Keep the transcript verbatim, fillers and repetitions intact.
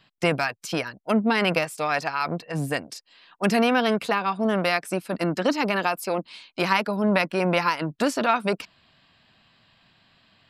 debattieren. Und meine Gäste heute Abend sind Unternehmerin Clara Hunnenberg. Sie führt in dritter Generation die Heike Hunnenberg GmbH in Düsseldorf.